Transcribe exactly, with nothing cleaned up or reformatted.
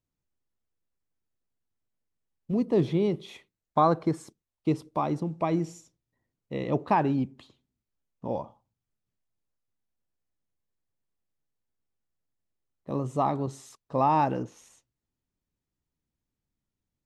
Muita gente fala que esse, que esse país é um país, é, é o Caribe. Ó, aquelas águas claras.